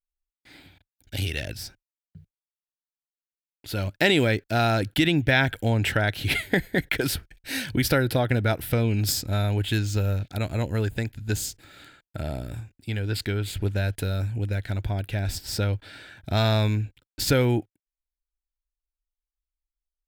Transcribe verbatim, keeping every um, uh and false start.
I hate ads. So anyway, uh, getting back on track here, because we started talking about phones, uh, which is uh, I don't I don't really think that this uh, you know this goes with that uh, with that kind of podcast. So um, so